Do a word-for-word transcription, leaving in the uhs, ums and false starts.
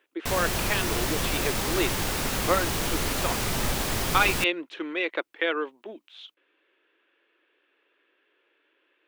before a candle which he has lit burns to the socket. I am to make a pair of boots.